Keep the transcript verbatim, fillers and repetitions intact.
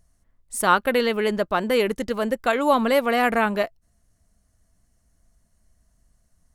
சாக்கடைல விழுந்த பந்த எடுத்துட்டு வந்து கழுவாமலே விளையாடுறாங்க.